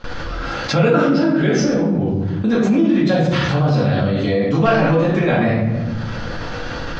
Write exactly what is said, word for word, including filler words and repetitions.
저는 항상 그랬어요. 뭐. 근데 국민들 입장에서 답답하잖아요. 이게 누가 잘못했든 간에